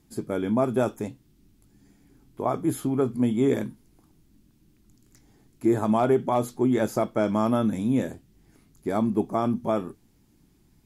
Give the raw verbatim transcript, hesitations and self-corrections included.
से पहले मर जाते हैं। तो आप इस सूरत में ये है कि हमारे पास कोई ऐसा पैमाना नहीं है कि हम दुकान पर